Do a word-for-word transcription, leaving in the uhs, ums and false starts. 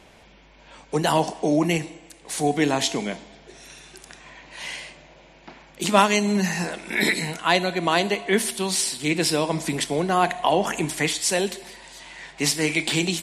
und auch ohne Vorbelastungen. Ich war in einer Gemeinde öfters, jedes Jahr am Pfingstmontag, auch im Festzelt. Deswegen kenne ich